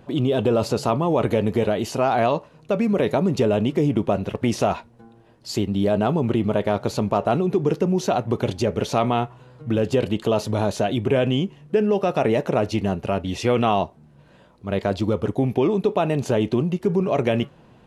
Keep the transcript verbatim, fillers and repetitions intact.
Ini adalah sesama warga negara Israel, tapi mereka menjalani kehidupan terpisah. Sindiana memberi mereka kesempatan untuk bertemu saat bekerja bersama, belajar di kelas bahasa Ibrani, dan lokakarya kerajinan tradisional. Mereka juga berkumpul untuk panen zaitun di kebun organik.